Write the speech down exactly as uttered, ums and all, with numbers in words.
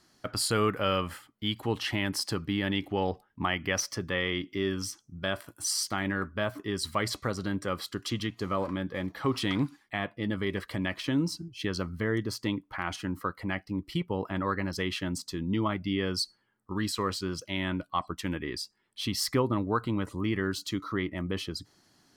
episode of Equal Chance to Be Unequal. My guest today is Beth Steiner. Beth is Vice President of Strategic Development and Coaching at Innovative Connections. She has a very distinct passion for connecting people and organizations to new ideas, resources, and opportunities. She's skilled in working with leaders to create ambitious